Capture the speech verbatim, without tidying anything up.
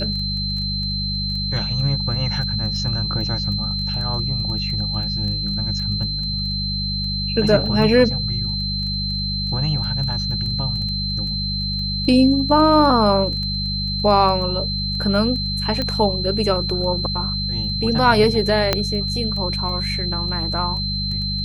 对啊，因为国内它可能是那个叫什么，它要运过去的话是有那个成本的嘛。是的，还是没有。国内有哈根达斯的冰棒吗？有吗？冰棒忘了，可能还是桶的比较多吧。对，冰棒也许在一些进口超市能买到。